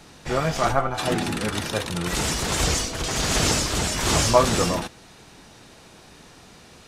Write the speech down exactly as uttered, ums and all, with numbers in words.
To be honest, I haven't hated every second of this. I've moaned a lot.